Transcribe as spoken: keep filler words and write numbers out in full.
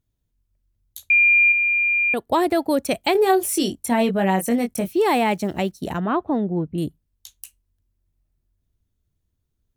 Ƙwadago ta N L C ta yi barazanar tafiya yajin aiki a makon gobe.